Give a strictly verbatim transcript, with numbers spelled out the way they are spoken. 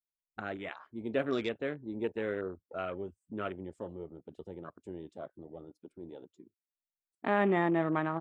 Uh, yeah, you can definitely get there. You can get there uh, with not even your full movement, but you'll take an opportunity attack from the one that's between the other two. Uh, no, never mind. I'll